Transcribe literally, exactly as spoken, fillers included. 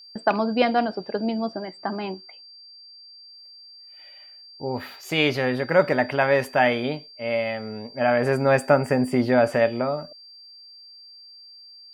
estamos viendo a nosotros mismos honestamente. Uf, sí, yo, yo creo que la clave está ahí, eh, pero a veces no es tan sencillo hacerlo.